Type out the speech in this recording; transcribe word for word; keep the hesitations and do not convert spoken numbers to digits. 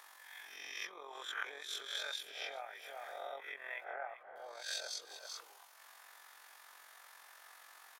Sure was a great success for Charlie, helping make rap more accessible.